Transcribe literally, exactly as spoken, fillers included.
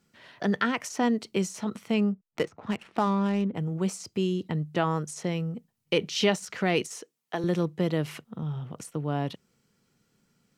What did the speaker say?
An accent is something that's quite fine and wispy and dancing. It just creates a little bit of, oh, what's the word?